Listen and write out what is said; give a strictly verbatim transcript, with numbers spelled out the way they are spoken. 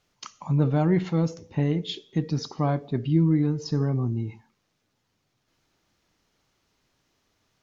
On the very first page it described a burial ceremony.